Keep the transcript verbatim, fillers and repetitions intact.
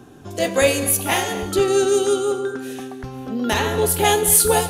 their brains can do. Mammals can sweat